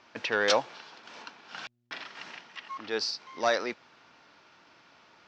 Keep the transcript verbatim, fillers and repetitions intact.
material and just lightly